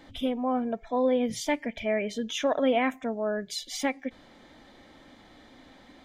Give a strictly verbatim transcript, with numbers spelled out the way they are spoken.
became one of Napoleon's secretaries and shortly afterwards secretary